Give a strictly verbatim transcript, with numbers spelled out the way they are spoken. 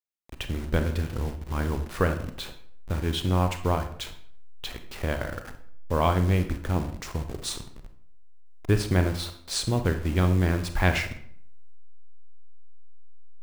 to me, Benedetto, my old friend. That is not right. Take care, or I may become troublesome." This menace smothered the young man's passion.